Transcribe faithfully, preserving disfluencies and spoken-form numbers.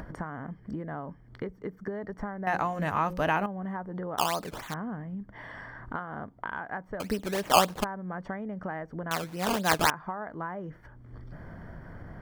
time, you know. It's it's good to turn that on and off, but I don't want to have to do it all the time. Um, I, I tell people this all the time in my training class. When I was young, I got hard life.